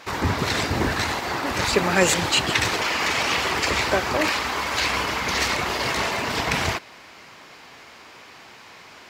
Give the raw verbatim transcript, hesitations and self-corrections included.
Все магазинчики. Такой.